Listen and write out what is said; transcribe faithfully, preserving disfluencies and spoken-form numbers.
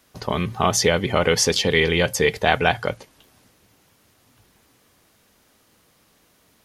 Otthon, ha a szélvihar összecseréli a cégtáblákat.